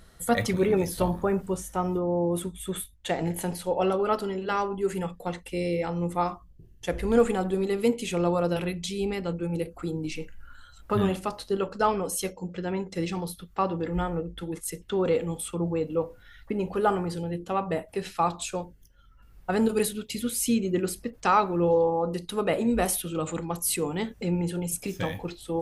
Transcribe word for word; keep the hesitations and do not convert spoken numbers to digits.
E Infatti pure io mi quindi sto un insomma, po' impostando su, su- cioè nel senso ho lavorato nell'audio fino a qualche anno fa, cioè più o meno fino al duemilaventi ci ho lavorato a regime dal duemilaquindici. Poi con il mm, fatto del lockdown si è completamente, diciamo, stoppato per un anno tutto quel settore, non solo quello. Quindi in quell'anno mi sono detta, vabbè, che faccio? Avendo preso tutti i sussidi dello spettacolo, ho detto, vabbè, investo sulla formazione e mi sono iscritta a un sì. corso